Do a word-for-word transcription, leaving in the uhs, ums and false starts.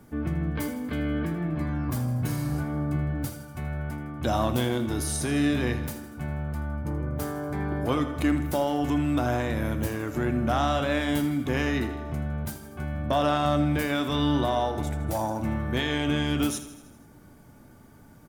Down in the city, working for the man every night and day, but I never lost one minute of